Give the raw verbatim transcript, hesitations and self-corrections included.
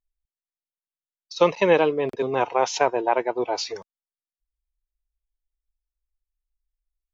Son generalmente una raza de larga duración.